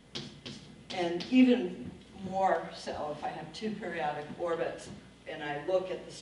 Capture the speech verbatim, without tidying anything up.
And even more so if I have two periodic orbits and I look at the